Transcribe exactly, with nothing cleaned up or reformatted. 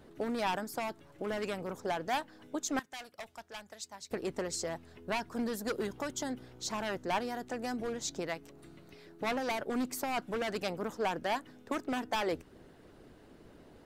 o'n yarim soat bo'ladigan guruhlarda uch martalik ovqatlantirish tashkil etilishi va kunduzgi uyqu uchun sharoitlar yaratilgan bo'lishi kerak. Bolalar o'n ikki soat bo'ladigan guruhlarda to'rt martalik